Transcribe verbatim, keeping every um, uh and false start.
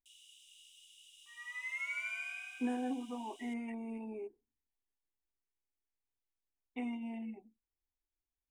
なるほど。ええええ。